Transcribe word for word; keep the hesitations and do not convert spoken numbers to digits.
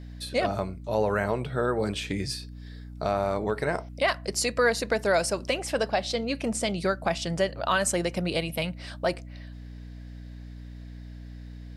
yeah. um, all around her when she's uh, working out. Yeah, it's super, super thorough. So thanks for the question. You can send your questions, and honestly, they can be anything. Like,